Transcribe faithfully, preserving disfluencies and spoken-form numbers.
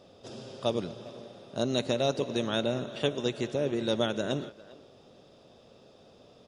قبل أنك لا تقدم على حفظ كتاب إلا بعد أن